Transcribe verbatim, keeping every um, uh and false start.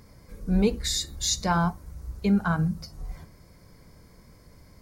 Miksch starb im Amt.